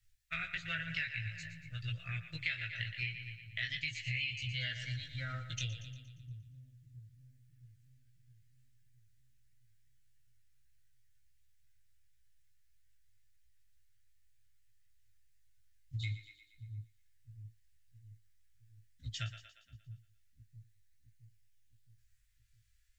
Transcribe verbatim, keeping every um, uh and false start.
आप इस बारे में क्या कहना चाहेंगे? मतलब आपको क्या लगता है कि एज इट इज है ये चीजें ऐसे ही या कुछ और? जी अच्छा